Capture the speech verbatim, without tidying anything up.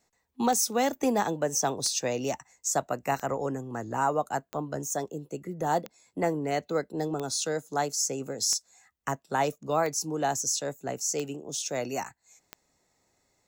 Maswerte na ang bansang Australia sa pagkakaroon ng malawak at pambansang integridad ng network ng mga surf lifesavers at lifeguards mula sa Surf Life Saving Australia.